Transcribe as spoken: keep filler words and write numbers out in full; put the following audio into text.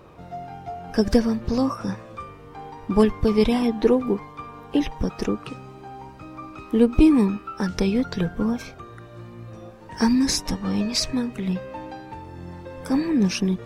Когда вам плохо, боль поверяют другу или подруге. Любимым отдают любовь, а мы с тобой не смогли. Кому нужны